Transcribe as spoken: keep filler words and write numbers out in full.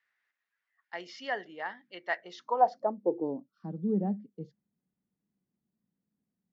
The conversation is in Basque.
Aisialdia eta eskolaz kanpoko jarduerak eskaintzen dituzte.